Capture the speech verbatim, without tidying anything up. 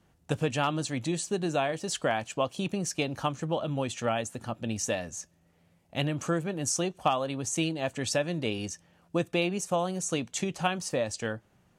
The pajamas reduce the desire to scratch while keeping skin comfortable and moisturized, the company says. An improvement in sleep quality was seen after seven days, with babies falling asleep two times faster,